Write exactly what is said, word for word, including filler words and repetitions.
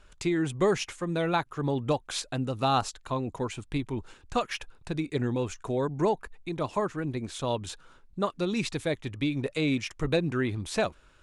Tears burst from their lacrimal ducts, and the vast concourse of people, touched to the innermost core, broke into heart-rending sobs, not the least affected being the aged prebendary himself.